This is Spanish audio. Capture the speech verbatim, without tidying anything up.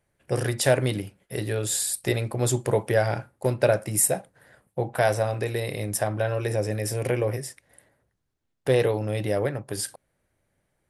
Los Richard Mille, ellos tienen como su propia contratista o casa donde le ensamblan o les hacen esos relojes, pero uno diría, bueno, pues